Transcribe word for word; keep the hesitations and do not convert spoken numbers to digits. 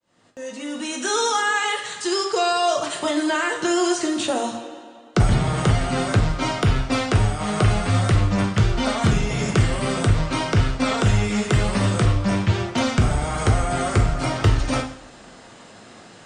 Could you be the one to call when I lose control?